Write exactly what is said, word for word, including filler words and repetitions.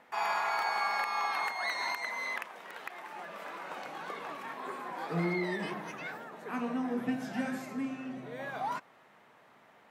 I don't know if it's just me.